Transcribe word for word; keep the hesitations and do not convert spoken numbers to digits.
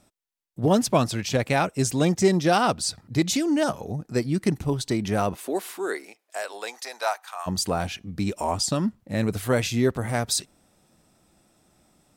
One sponsor to check out is LinkedIn Jobs. Did you know that you can post a job for free at linkedin.com slash be awesome? And with a fresh year, perhaps